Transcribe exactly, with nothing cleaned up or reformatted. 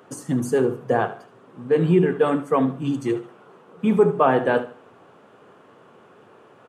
himself that when he returned from Egypt, he would buy that